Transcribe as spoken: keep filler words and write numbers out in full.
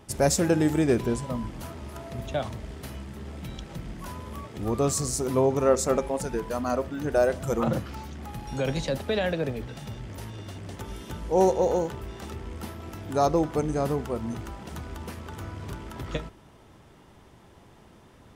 Special delivery देते हैं sir हम। अच्छा वो तो लोग सड़कों से देते हैं, हम एरोप्लेन से डायरेक्ट घरों में घर की छत पे लैंड करेंगे। ओ ओ ओ ज़्यादा ऊपर नहीं, ज़्यादा ऊपर नहीं।